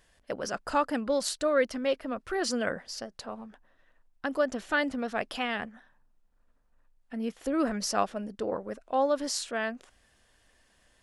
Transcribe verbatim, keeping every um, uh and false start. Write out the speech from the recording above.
"It was a cock and bull story to make him a prisoner," said Tom. "I'm going to find him if I can." And he threw himself on the door with all of his strength.